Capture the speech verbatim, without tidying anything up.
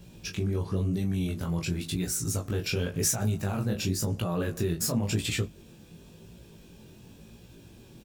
ochronnymi, tam oczywiście jest zaplecze sanitarne, czyli są toalety, są oczywiście środki